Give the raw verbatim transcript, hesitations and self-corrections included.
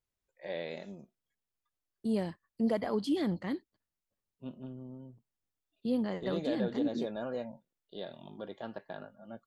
En. Iya, nggak ada ujian kan? Mm-mm. Iya, nggak ada Jadi nggak ujian ada kan? ujian Iya. nasional yang yang memberikan tekanan anak